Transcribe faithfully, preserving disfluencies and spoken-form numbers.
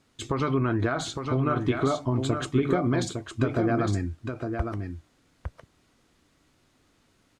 disposa d'un enllaç a un article on s'explica més detalladament.